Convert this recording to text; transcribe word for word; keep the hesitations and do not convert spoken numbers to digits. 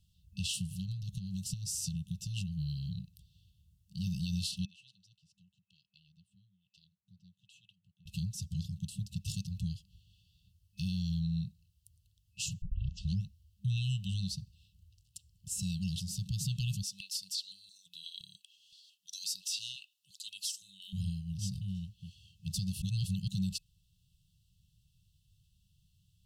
Et je suis vraiment d'accord avec ça. C'est le côté genre. Il euh, y, y, y a des choses comme ça qui se calculent pas. Et il y a des fois où t'as, quand t'as un coup de foudre pour quelqu'un, ça peut être un coup de foudre qui est très temporaire. Et euh, je suis vraiment au moins eu besoin de ça. C'est, voilà, je ne sais pas, sans parler forcément de sentiments ou de, ou de ressenti, une connexion, euh, voilà, c'est mmh. une sorte de flottement, une reconnexion.